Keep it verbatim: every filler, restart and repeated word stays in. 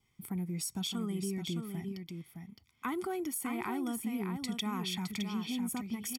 in front of your special lady or dude friend. I'm going to say I love you to Josh after he hangs up next